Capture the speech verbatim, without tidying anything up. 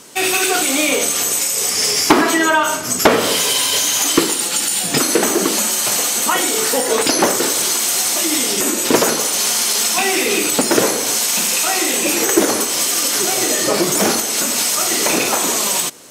するときに吐きながらはいはいはい